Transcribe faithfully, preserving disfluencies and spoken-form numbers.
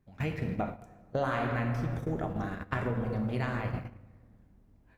ให้ถึงแบบลายนั้นที่พูดออกมาอารมณ์มันยังไม่ได้